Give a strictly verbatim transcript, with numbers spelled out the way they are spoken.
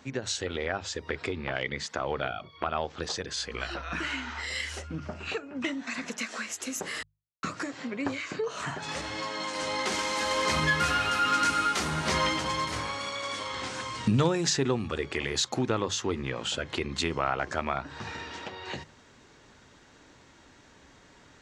La vida se le hace pequeña en esta hora para ofrecérsela. Ven, ven para que te acuestes. Oh, Gabriel. No es el hombre que le escuda los sueños a quien lleva a la cama,